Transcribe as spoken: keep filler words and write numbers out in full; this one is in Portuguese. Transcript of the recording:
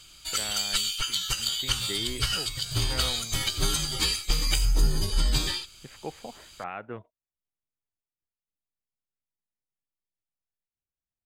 pra entender. Oh, não. Ele ficou forçado.